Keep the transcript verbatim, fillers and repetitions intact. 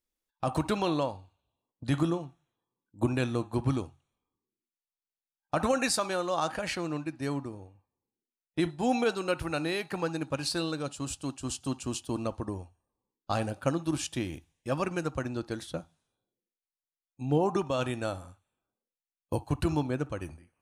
ఆ కుటుంబంలో దిగులు, గుండెల్లో గుబులు. అటువంటి సమయంలో ఆకాశం నుండి దేవుడు ఈ భూమి మీద ఉన్నటువంటి అనేక మందిని పరిశీలనగా చూస్తూ చూస్తూ చూస్తూ ఉన్నప్పుడు ఆయన కనుదృష్టి ఎవరి మీద పడిందో తెలుసా? మోడు బారిన ఒక కుటుంబం మీద పడింది.